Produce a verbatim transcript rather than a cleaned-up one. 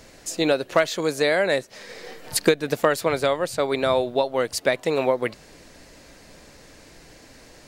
You know, the pressure was there, and it, it's good that the first one is over, so we know what we're expecting and what we're